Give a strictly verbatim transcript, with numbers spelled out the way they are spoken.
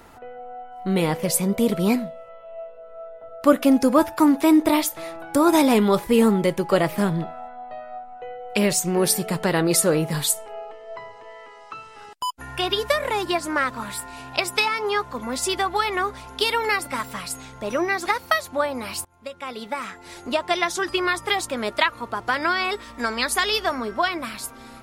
Me hace sentir bien, porque en tu voz concentras toda la emoción de tu corazón. Es música para mis oídos. Queridos Reyes Magos, este año, como he sido bueno, quiero unas gafas, pero unas gafas buenas, de calidad, ya que las últimas tres que me trajo Papá Noel no me han salido muy buenas.